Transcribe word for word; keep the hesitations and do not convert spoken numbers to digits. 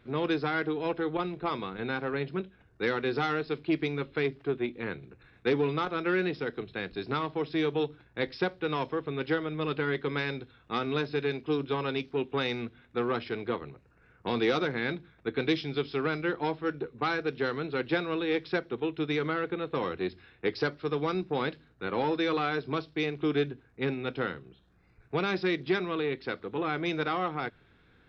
no desire to alter one comma in that arrangement. They are desirous of keeping the faith to the end. They will not, under any circumstances now foreseeable, accept an offer from the German military command unless it includes on an equal plane the Russian government. On the other hand, the conditions of surrender offered by the Germans are generally acceptable to the American authorities, except for the one point that all the Allies must be included in the terms. When I say generally acceptable, I mean that our high...